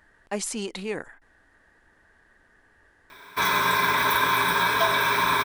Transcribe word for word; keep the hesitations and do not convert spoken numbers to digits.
I see it here.